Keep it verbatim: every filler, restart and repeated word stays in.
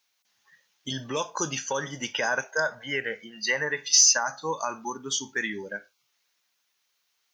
Il blocco di fogli di carta viene in genere fissato al bordo superiore.